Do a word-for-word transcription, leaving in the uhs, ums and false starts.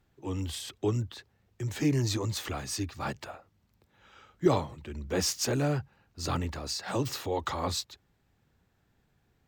uns und empfehlen Sie uns fleißig weiter. Ja, und den Bestseller Sanitas Health Forecast